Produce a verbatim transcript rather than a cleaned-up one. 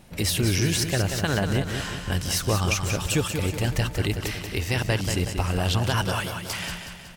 Et ce jusqu'à la fin de l'année. Lundi soir, un chauffeur turc a été interpellé et verbalisé par la gendarmerie.